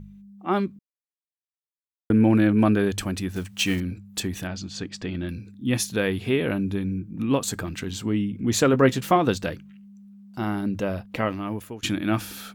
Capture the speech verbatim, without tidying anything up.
I'm the morning of Monday the twentieth of June two thousand sixteen, and yesterday here and in lots of countries we, we celebrated Father's Day. And uh, Carol and I were fortunate enough